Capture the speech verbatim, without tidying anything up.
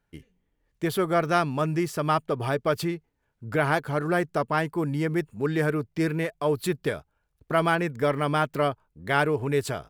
त्यसो गर्दा मन्दी समाप्त भएपछि ग्राहकहरूलाई तपाईँको नियमित मूल्यहरू तिर्ने औचित्य प्रमाणित गर्न मात्र गाह्रो हुनेछ।